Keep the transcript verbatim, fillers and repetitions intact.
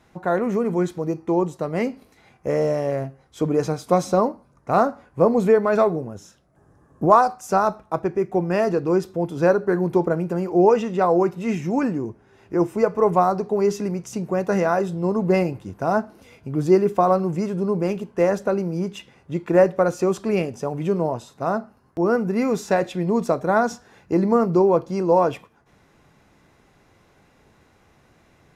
Carlos Júnior, vou responder todos também é, sobre essa situação, tá? Vamos ver mais algumas. WhatsApp app Comédia dois ponto zero perguntou para mim também, hoje, dia oito de julho, eu fui aprovado com esse limite de cinquenta reais no Nubank, tá? Inclusive ele fala no vídeo do Nubank, testa limite de crédito para seus clientes, é um vídeo nosso, tá? O Andril, sete minutos atrás, ele mandou aqui, lógico,